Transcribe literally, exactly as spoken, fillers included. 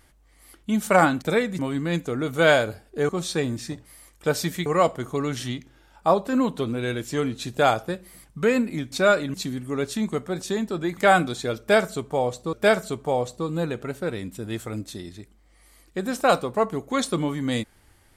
In Francia, tredici il movimento Le Vert e Ecosensi, classifica Europe Ecologie, ha ottenuto nelle elezioni citate ben il undici virgola cinque per cento, dedicandosi al terzo posto, terzo posto nelle preferenze dei francesi. Ed è stato proprio questo movimento